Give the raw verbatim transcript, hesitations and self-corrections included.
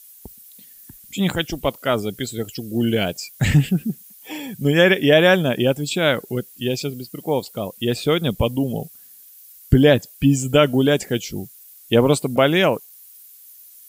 Вообще не хочу подкаст записывать, я хочу гулять. Но я, я реально, я отвечаю, вот я сейчас без приколов сказал, я сегодня подумал, блядь, пизда, гулять хочу. Я просто болел,